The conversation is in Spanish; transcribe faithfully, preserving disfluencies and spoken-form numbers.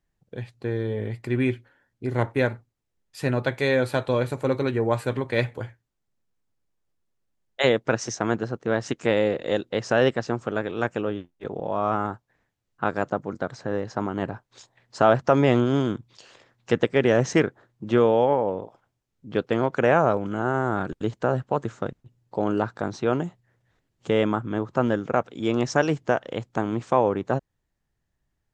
este, escribir y rapear. Se nota que, o sea, todo eso fue lo que lo llevó a ser lo que es, pues. Eh, precisamente eso te iba a decir que el- esa dedicación fue la, que- la que lo llevó a, a catapultarse de esa manera. ¿Sabes también mm, qué te quería decir? Yo, yo tengo creada una lista de Spotify con las canciones que más me gustan del rap y en esa lista están mis favoritas